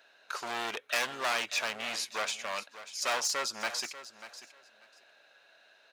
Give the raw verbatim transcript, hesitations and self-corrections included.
include En Lai Chinese Restaurant, Salsa's Mexican